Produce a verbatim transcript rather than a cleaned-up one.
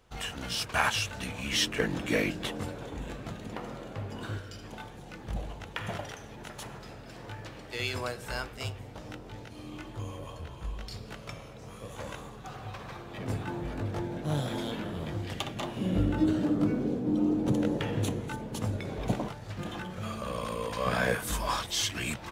Past the eastern gate. Do you want something? Oh, I fought sleep.